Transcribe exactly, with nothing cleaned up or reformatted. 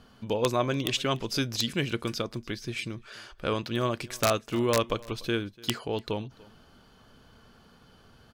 bylo oznámený, ještě mám pocit dřív, než dokonce na tom PlayStationu. On to měl na Kickstarteru, ale pak prostě ticho o tom.